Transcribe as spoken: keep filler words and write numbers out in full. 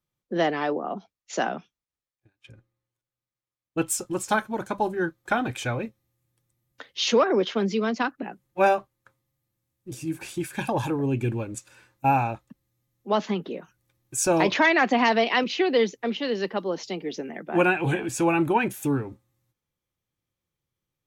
than I will. So gotcha. Let's let's talk about a couple of your comics, shall we? Sure. Which ones do you want to talk about? Well, you've you've got a lot of really good ones. Uh, well, thank you. So I try not to have any. I'm sure there's I'm sure there's a couple of stinkers in there. But when I yeah. so when I'm going through,